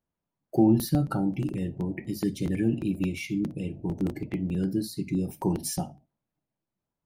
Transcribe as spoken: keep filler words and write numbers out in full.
Kolsar County Airport is a general aviation airport located near the city of Kolsar.